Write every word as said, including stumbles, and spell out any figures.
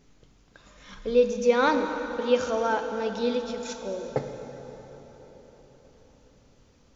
Леди Диана приехала на гелике в школу.